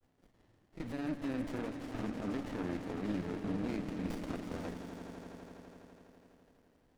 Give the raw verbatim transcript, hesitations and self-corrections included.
He then enters on a literary career in which he is upright.